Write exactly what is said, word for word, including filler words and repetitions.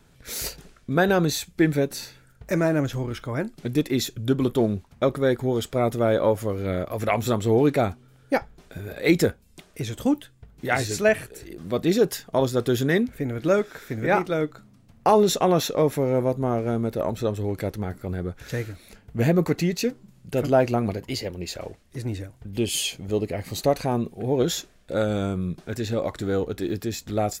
Mijn naam is Pim Vet. En mijn naam is Horus Cohen. Dit is Dubbele Tong. Elke week, Horus, praten wij over, uh, over de Amsterdamse horeca. Ja. Uh, eten. Is het goed? Ja, is, is het slecht? Wat is het? Alles daartussenin. Vinden we het leuk? Vinden we het ja. niet leuk? Alles, alles over uh, wat maar uh, met de Amsterdamse horeca te maken kan hebben. Zeker. We hebben een kwartiertje. Dat ja. lijkt lang, maar dat is helemaal niet zo. Is niet zo. Dus wilde ik eigenlijk van start gaan. Horus, um, het is heel actueel. Het, het is de laatste